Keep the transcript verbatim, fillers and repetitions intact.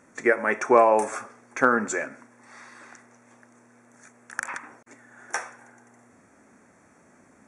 to get my twelve turns in.